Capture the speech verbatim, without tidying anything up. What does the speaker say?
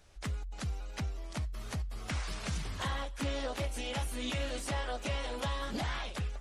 悪を蹴散らす勇者の剣はない。